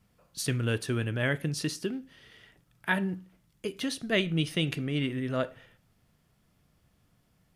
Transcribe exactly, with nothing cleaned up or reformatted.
similar to an American system. And it just made me think immediately, like,